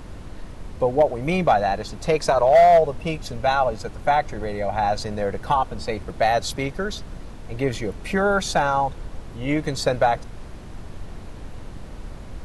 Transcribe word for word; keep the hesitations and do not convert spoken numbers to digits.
But what we mean by that is it takes out all the peaks and valleys that the factory radio has in there to compensate for bad speakers and gives you a pure sound you can send back to